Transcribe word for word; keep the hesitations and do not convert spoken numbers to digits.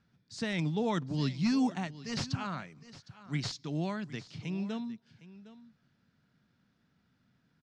saying, Lord, will saying, you Lord, at will this, you time, this time restore, restore the kingdom? The kingdom?